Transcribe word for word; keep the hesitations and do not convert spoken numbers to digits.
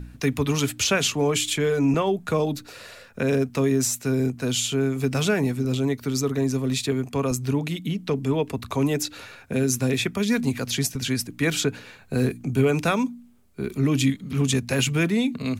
tej podróży w przeszłość. No Code to jest też wydarzenie, wydarzenie, które zorganizowaliście po raz drugi i to było pod koniec, zdaje się, października, trzydziesty trzydziesty pierwszy. Byłem tam. Ludzi, ludzie też byli.